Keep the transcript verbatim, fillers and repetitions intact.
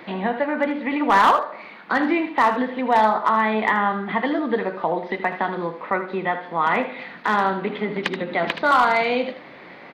I hope everybody's really well. I'm doing fabulously well. I um, have a little bit of a cold, so if I sound a little croaky, that's why. Um, because if you look outside,